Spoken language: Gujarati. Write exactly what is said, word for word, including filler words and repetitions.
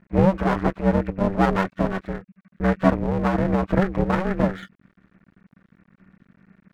હું ગ્રાહક વિરુદ્ધ બોલવા માંગતો નથી, નહીતર હું મારી નોકરી ગુમાવી દઈશ.